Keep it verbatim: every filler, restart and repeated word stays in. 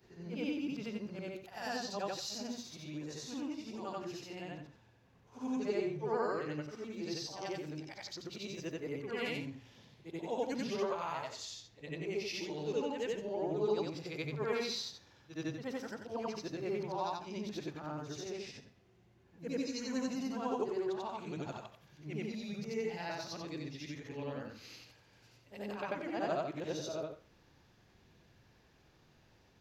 Maybe didn't make as much sense to you as soon as you understand who they were in a previous life and the expertise that they bring. It opens your eyes and it makes you a little bit more willing to embrace the different points that they brought into the conversation. Maybe they really didn't know what they were talking about. Maybe you did have something that you could learn. And I bring that up because uh,